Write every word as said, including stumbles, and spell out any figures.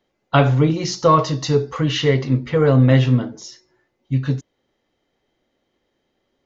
I've really started to appreciate imperial measurements. You could